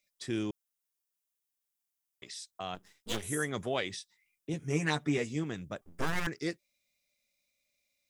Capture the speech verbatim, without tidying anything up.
to uh, yes. you're hearing a voice. It may not be a human, but darn it,